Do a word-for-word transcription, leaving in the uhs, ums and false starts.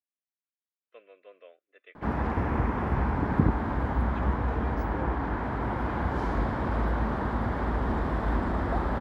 どんどんどんどん出ていく。